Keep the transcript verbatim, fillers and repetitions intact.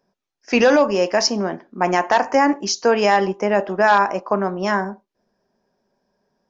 Filologia ikasi nuen, baina tartean historia, literatura, ekonomia...